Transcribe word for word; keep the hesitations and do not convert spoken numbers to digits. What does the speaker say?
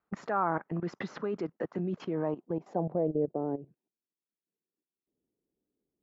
star and was persuaded that a meteorite lay somewhere nearby.